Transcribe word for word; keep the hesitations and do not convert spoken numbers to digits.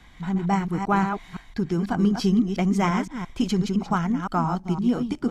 hai mươi ba vừa qua, Thủ tướng Phạm Minh Chính đánh giá thị trường chứng khoán có tín hiệu tích cực